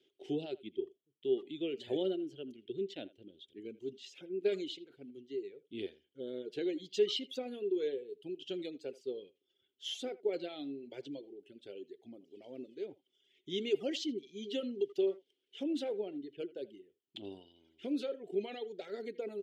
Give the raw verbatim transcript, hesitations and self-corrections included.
구하기도 또 이걸 자원하는 사람들도 흔치 않다면서요. 이건 문제, 상당히 심각한 문제예요. 예. 어, 제가 이천십사 년도에 동두천 경찰서 수사과장 마지막으로 경찰을 이제 그만두고 나왔는데요. 이미 훨씬 이전부터 형사 구하는 게 별따기예요. 어. 형사를 고만하고 나가겠다는